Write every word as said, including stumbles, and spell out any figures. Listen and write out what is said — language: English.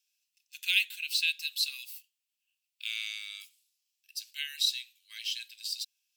The guy could have said to himself, uh, it's embarrassing, why should I enter this system?